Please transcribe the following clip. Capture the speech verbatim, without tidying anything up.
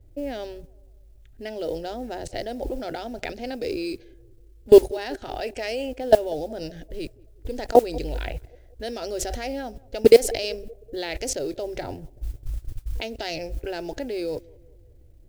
cái, ờm, năng lượng đó và sẽ đến một lúc nào đó mà cảm thấy nó bị vượt quá khỏi cái cái level của mình thì chúng ta có quyền dừng lại. Nên mọi người sẽ thấy không, trong bê đê ét em là cái sự tôn trọng. An toàn là một cái điều